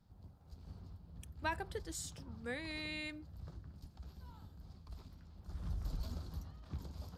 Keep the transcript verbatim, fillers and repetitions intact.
Welcome to the stream.